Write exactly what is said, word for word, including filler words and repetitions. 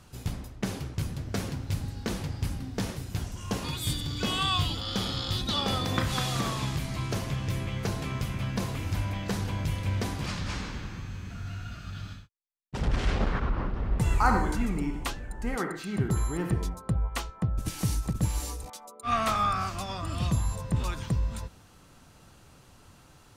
I know what you need. Derek Jeter driven.